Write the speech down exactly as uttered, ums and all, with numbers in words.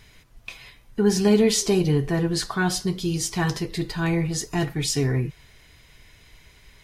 It was later stated that it was Krasniqi's tactic to tire his adversary.